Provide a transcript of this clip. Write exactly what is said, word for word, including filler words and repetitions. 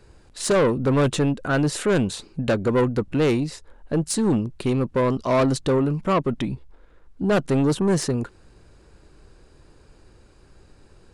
So the merchant and his friends dug about the place and soon came upon all the stolen property. Nothing was missing.